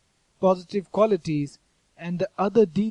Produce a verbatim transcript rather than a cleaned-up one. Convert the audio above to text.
positive qualities and the other